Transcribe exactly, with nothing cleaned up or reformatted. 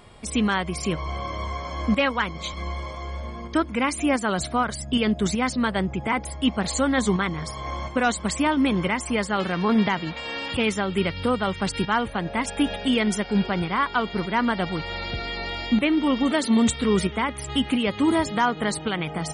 Cima edició. deu anys. Tot gràcies a l'esforç i entusiasme d'entitats i persones humanes, però especialment gràcies al Ramon Davi, que és el director del Festival Fantàstic i ens acompanyarà al programa d'avui. Benvolgudes monstruositats i criatures d'altres planetes.